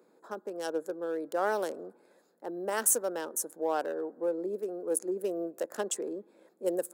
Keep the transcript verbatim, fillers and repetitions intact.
pumping out of the Murray-Darling, and massive amounts of water were leaving was leaving the country in the